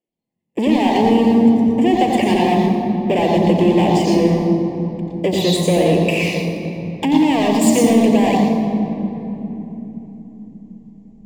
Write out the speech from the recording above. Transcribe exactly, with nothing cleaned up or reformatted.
Yeah, I mean, I think that's kind of what I've been thinking about too. It's just like, I don't know, I just feel like that